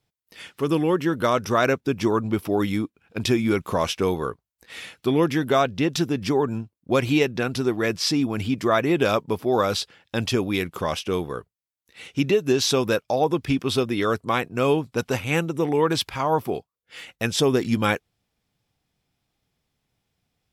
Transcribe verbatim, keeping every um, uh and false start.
For the Lord your God dried up the Jordan before you until you had crossed over. The Lord your God did to the Jordan what he had done to the Red Sea when he dried it up before us until we had crossed over. He did this so that all the peoples of the earth might know that the hand of the Lord is powerful, and so that you might